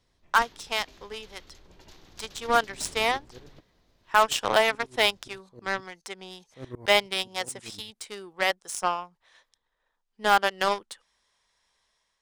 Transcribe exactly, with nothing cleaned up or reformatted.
I can't leave it. Did you understand? How shall I ever thank you, murmured Demi, bending as if he too read the song. Not a note